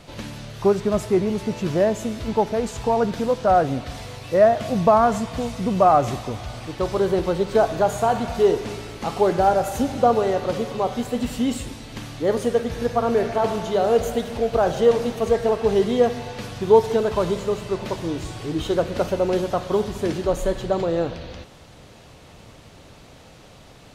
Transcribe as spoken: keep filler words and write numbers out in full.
Coisas que nós queríamos que tivessem em qualquer escola de pilotagem. É o básico do básico. Então, por exemplo, a gente já, já sabe que acordar às cinco da manhã para vir para uma pista é difícil. E aí você ainda tem que preparar mercado um dia antes, tem que comprar gelo, tem que fazer aquela correria. O piloto que anda com a gente não se preocupa com isso. Ele chega aqui, o café da manhã já está pronto e servido às sete da manhã.